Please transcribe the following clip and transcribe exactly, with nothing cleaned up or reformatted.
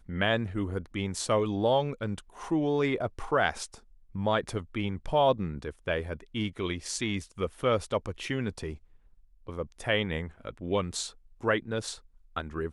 Men who had been so long and cruelly oppressed might have been pardoned if they had eagerly seized the first opportunity of obtaining at once greatness and revenge.